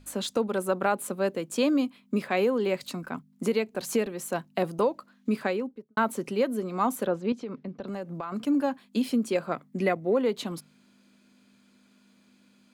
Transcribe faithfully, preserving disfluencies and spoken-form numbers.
Чтобы разобраться в этой теме, Михаил Лехченко, директор сервиса эфдок. Михаил пятнадцать лет занимался развитием интернет-банкинга и финтеха для более чем